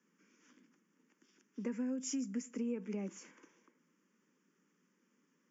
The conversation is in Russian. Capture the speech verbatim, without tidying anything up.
давай учись быстрее блядь